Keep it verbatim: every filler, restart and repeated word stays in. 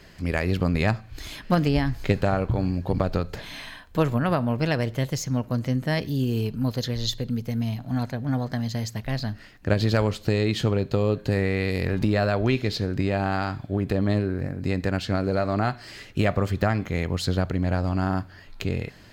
Miralles, bon dia. Bon dia. Què tal, com, com va tot? Doncs bueno, va molt bé, la veritat, estic molt contenta i moltes gràcies per invitar-me una, altra, una volta més a esta casa. Gràcies a vostè i sobretot eh, el dia d'avui, que és el dia vuit eme, el, el Dia Internacional de la Dona, i aprofitant que vostè és la primera dona que